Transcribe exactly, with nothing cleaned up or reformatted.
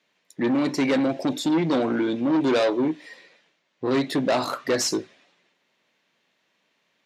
Le nom est également contenu dans le nom de la rue Reuterbachgasse.